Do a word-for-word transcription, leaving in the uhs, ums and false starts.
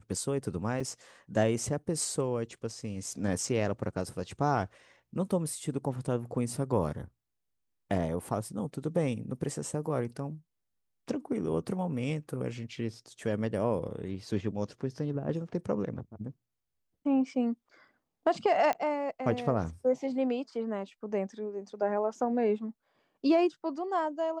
pessoa e tudo mais. Daí, se a pessoa, tipo assim, se- né, se ela por acaso falar, tipo, ah, não tô me sentindo confortável com isso agora. É, eu falo assim, não, tudo bem, não precisa ser agora, então, tranquilo, outro momento, a gente, se estiver melhor e surgir uma outra oportunidade, não tem problema, sabe? Sim, sim. Acho que é, é, Pode é, falar. são esses limites, né? Tipo, dentro, dentro da relação mesmo. E aí, tipo, do nada ela